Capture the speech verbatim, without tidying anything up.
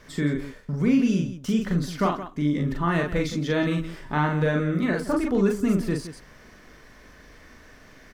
to really deconstruct the entire patient journey. And um, you know, some people listening to this